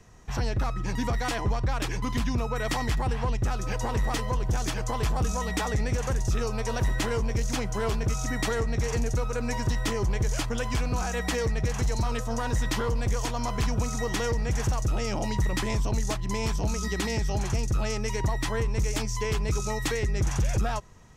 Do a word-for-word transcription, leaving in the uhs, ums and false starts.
Shine your copy, leave I got it, who I got it. Look at you know where to find me, probably rolling Cali. Probably, probably rolling Cali. Probably, probably rolling Cali. Nigga, better chill, nigga, like for real, nigga. You ain't real, nigga. Keep it real, nigga. In the field with them niggas get killed, nigga. Really, you don't know how that feel, nigga. But your money from round is a drill, nigga. All I'ma be you when you a lil, nigga. Stop playing, homie, for them bands, homie. Rob your mans, homie, and your mans, homie. Ain't playing, nigga. About bread, nigga. Ain't scared, nigga. Won't fed, nigga. Loud.